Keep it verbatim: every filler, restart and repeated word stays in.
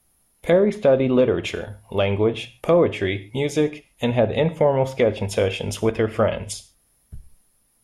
Perry studied literature, language, poetry, music, and had informal sketching sessions with her friends.